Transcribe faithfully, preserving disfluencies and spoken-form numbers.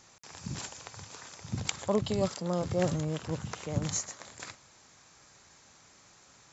руки вверх, ты моя первая и получаемость.